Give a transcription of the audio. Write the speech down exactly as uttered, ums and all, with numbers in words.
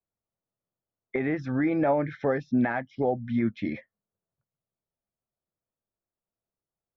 It is renowned for its natural beauty.